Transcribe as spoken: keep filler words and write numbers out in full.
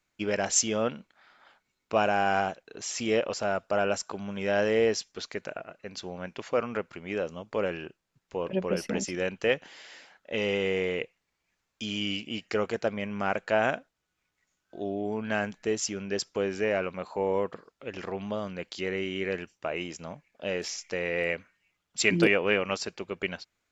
liberación para, cie- o sea, para las comunidades pues que ta- en su momento fueron reprimidas, ¿no? Por el, por, por el Represión. presidente. eh, y, y creo que también marca un antes y un después de a lo mejor el rumbo donde quiere ir el país, ¿no? Este, siento Sí. yo, veo, no sé tú qué opinas.